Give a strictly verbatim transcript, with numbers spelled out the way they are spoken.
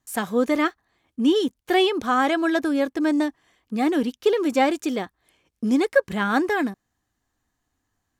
സഹോദരാ, നീ ഇത്രയും ഭാരമുള്ളത് ഉയർത്തുമെന്ന് ഞാൻ ഒരിക്കലും വിചാരിച്ചില്ല! നിനക്ക് ഭ്രാന്താണ്!